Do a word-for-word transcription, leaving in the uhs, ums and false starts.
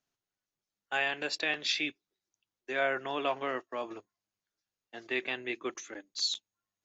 I understand sheep; they are no longer a problem, and they can be good friends.